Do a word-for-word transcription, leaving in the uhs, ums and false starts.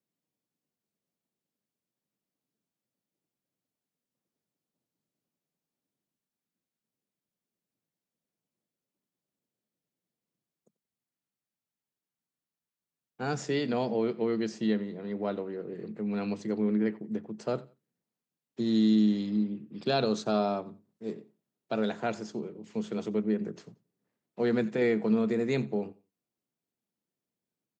Ah, sí, no, obvio, obvio que sí, a mí, a mí igual, obvio. eh, Es una música muy bonita de, escu- de escuchar. Y, y claro, o sea, eh, para relajarse su- funciona súper bien, de hecho. Obviamente, cuando uno tiene tiempo.